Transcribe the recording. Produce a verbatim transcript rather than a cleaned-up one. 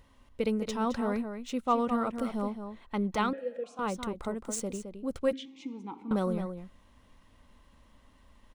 Bidding the child hurry, she followed her up the hill and down the other side to a part of the city with which she was not familiar.